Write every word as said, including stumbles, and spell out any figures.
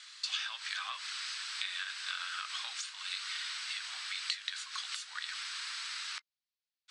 will help you out, and uh, hopefully it won't be too difficult for you.